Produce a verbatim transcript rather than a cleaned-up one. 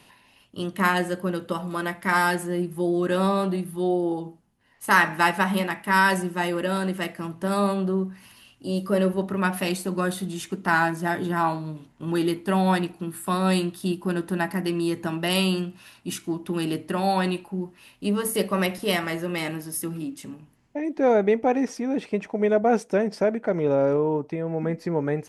Em casa, quando eu tô arrumando a casa e vou orando e vou, sabe, vai varrendo a casa e vai orando e vai cantando. E quando eu vou pra uma festa, eu gosto de escutar já, já um, um eletrônico, um funk. Quando eu tô na academia também, escuto um eletrônico. E você, como é que é mais ou menos o seu ritmo? É, então, é bem parecido, acho que a gente combina bastante, sabe, Camila? Eu tenho momentos e momentos